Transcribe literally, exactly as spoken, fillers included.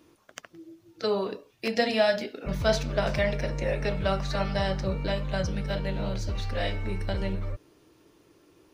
तो इधर ही आज फर्स्ट ब्लॉग एंड करते हैं। अगर ब्लॉग पसंद आया तो लाइक लाजमी कर देना और सब्सक्राइब भी कर देना।